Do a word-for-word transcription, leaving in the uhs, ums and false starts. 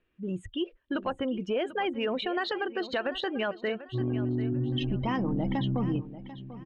bliskich lub o tym, gdzie znajdują się nasze wartościowe przedmioty. W szpitalu lekarz powie: